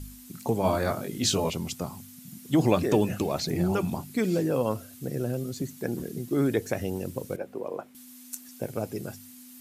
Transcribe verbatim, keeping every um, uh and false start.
kovaa ja isoa semmoista juhlan tuntua siihen no, hommaan. Kyllä joo. Meillähän on sitten niin kuin yhdeksän hengen popera tuolla sitten ratinasta